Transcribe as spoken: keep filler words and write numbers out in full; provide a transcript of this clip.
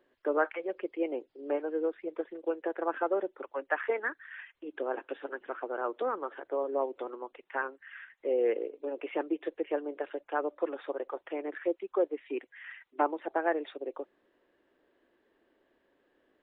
todos aquellos que tienen menos de doscientos cincuenta trabajadores por cuenta ajena y todas las personas trabajadoras autónomas, o sea, todos los autónomos que están, eh, bueno, que se han visto especialmente afectados por los sobrecostes energéticos, es decir, vamos a pagar el sobrecoste